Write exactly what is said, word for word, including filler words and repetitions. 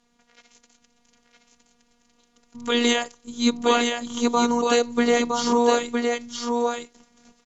Блядь, ебать, ебанутая, блядь, Джой, блядь, Джой.